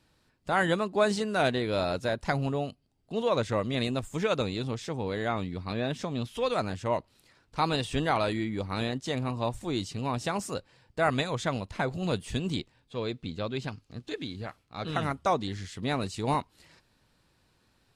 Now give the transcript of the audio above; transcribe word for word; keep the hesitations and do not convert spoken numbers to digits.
当然，人们关心的这个在太空中工作的时候面临的辐射等因素是否会让宇航员寿命缩短的时候，他们寻找了与宇航员健康和富裕情况相似，但是没有上过太空的群体作为比较对象，对比一下啊，看看到底是什么样的情况。